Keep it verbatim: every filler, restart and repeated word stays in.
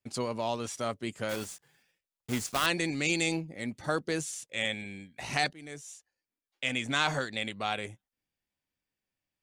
of all this stuff because he's finding meaning and purpose and happiness, and he's not hurting anybody.